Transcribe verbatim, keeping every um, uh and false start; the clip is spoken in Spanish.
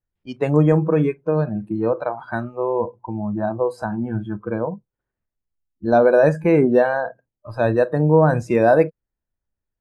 Y tengo ya un proyecto en el que llevo trabajando como ya dos años, yo creo. La verdad es que ya, o sea, ya tengo ansiedad de